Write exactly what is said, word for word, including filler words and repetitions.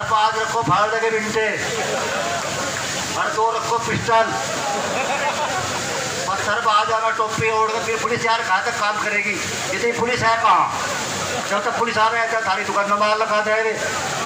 पाँच रखो फाड़ देंगे बिनते और दो रखो पिस्टल और सर बाहर जाना टोपी ओढ़ कर फिर पुलिस यार कहाँ तक काम करेगी। इतनी पुलिस है कहाँ, जब तक पुलिस आ रहा है थारी दुकान में मार लगा दे।